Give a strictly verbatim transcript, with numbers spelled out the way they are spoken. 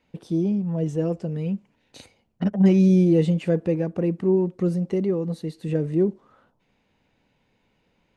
aqui, mas ela também. E a gente vai pegar pra ir pro, pros interior. Não sei se tu já viu.